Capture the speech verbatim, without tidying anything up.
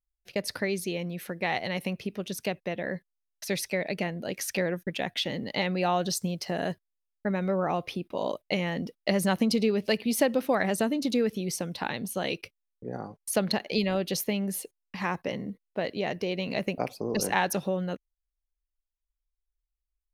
It gets crazy and you forget, and I think people just get bitter 'cause they're scared again, like, scared of rejection, and we all just need to remember we're all people, and it has nothing to do with like you said before, it has nothing to do with you sometimes, like, Yeah. someti you know, just things happen, but, yeah, dating, I think, just Absolutely. adds a whole no